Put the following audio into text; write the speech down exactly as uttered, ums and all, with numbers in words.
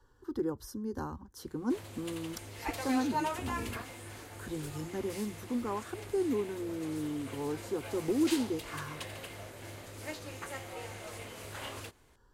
후들이 없습니다. 지금은 음, 속상한 일이지만 그래요. 옛날에는 누군가와 함께 노는 것이었죠. 모든 게 다.